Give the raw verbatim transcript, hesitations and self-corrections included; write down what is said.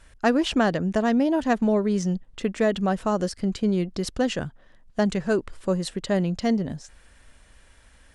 I wish, madam, that I may not have more reason to dread my father's continued displeasure, than to hope for his returning tenderness.